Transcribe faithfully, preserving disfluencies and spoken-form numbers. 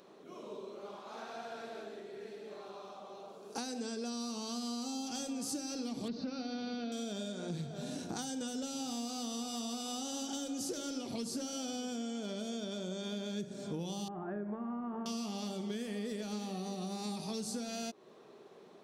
أنا لا أنسى الحسين، أنا لا أنسى الحسين وإمامي يا حسين.